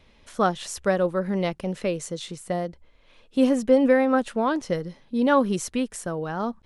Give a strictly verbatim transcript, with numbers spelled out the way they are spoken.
Flush spread over her neck and face as she said, "He has been very much wanted. You know he speaks so well."